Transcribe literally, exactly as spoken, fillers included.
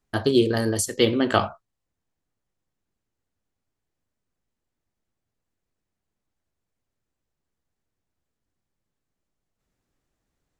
là cái gì là là sẽ tìm đến bên cậu.